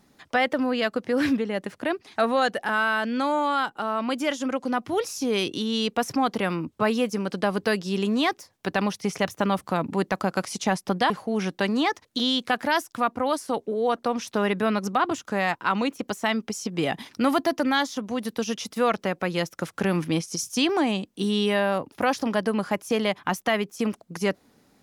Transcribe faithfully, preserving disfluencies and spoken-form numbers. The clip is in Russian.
Поэтому я купила билеты в Крым. Вот. Но мы держим руку на пульсе и посмотрим, поедем мы туда в итоге или нет, потому что если обстановка будет такая, как сейчас, то да, и хуже, то нет. И как раз к вопросу о том, что ребенок с бабушкой, а мы типа сами по себе. Ну вот это наша будет уже четвертая поездка в Крым вместе с Тимой. И в прошлом году мы хотели оставить Тимку где-то